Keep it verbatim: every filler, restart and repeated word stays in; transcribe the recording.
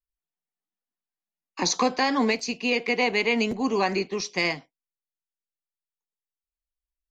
Askotan ume txikiek ere beren inguruan dituzte.